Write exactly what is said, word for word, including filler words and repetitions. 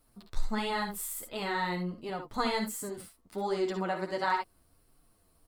plants and, you know, plants and foliage and whatever that I